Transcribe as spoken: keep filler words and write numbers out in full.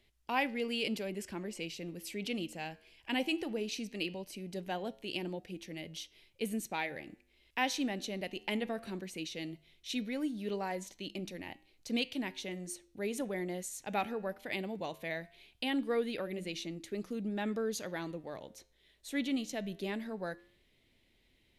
I really enjoyed this conversation with Srijanita, and I think the way she's been able to develop the animal patronage is inspiring. As she mentioned at the end of our conversation, she really utilized the internet to make connections, raise awareness about her work for animal welfare, and grow the organization to include members around the world. Srijanita began her work